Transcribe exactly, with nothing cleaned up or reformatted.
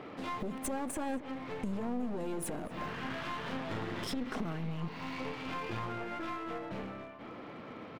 With Delta, the only way is up. Keep climbing.